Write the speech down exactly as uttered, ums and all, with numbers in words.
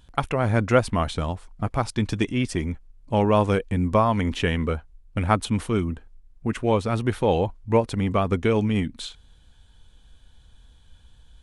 After I had dressed myself, I passed into the eating, or rather embalming chamber, and had some food, which was, as before, brought to me by the girl mutes.